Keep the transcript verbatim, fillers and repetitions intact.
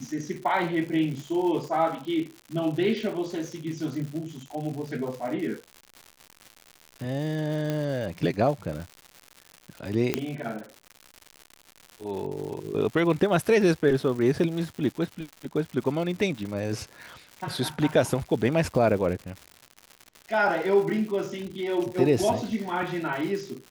esse pai repreensor, sabe? Que não deixa você seguir seus impulsos como você gostaria? É, que legal, cara. Ele... Sim, cara. Eu perguntei umas três vezes pra ele sobre isso, ele me explicou, explicou, explicou, mas eu não entendi, mas a sua explicação ficou bem mais clara agora, cara. Cara, eu brinco assim que eu, eu gosto de imaginar isso